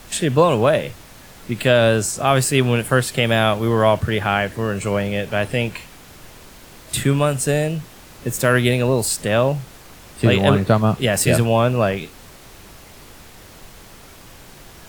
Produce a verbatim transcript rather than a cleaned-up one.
actually blown away, because obviously when it first came out, we were all pretty hyped, we were enjoying it, but I think two months in, it started getting a little stale. Season like, one, you're talking about? Yeah, season yeah. one, like,